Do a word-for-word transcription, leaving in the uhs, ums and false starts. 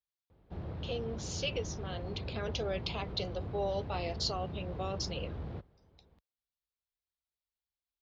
King Sigismund counterattacked in the fall by assaulting Bosnia.